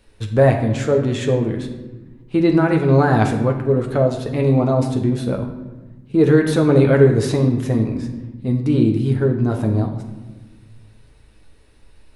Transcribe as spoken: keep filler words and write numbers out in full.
back and shrugged his shoulders. He did not even laugh at what would have caused anyone else to do so. He had heard so many utter the same things. Indeed, he heard nothing else.